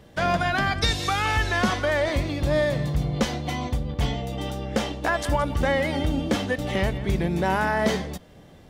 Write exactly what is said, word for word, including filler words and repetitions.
Now that I get by now, baby, that's one thing that can't be denied.